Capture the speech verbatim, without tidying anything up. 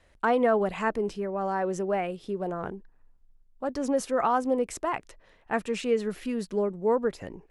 I know what happened here while I was away," he went on. "What does Mister Osmond expect, after she has refused Lord Warburton,